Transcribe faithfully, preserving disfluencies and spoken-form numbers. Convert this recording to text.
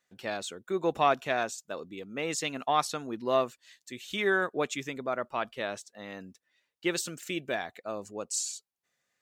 Podcasts or Google Podcasts, that would be amazing and awesome. We'd love to hear what you think about our podcast and give us some feedback of what's